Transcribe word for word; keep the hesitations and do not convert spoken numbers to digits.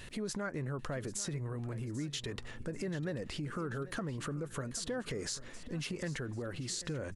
He was not in her private sitting room when he reached it, but in a minute he heard her coming from the front staircase, and she entered where he stood.